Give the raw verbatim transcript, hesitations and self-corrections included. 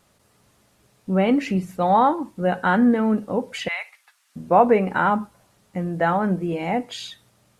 When she saw the unknown object bobbing up and down the edge